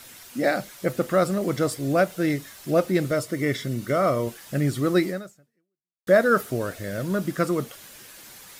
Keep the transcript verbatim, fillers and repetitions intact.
Yeah, if the president would just let the let the investigation go and he's really innocent, better for him because it would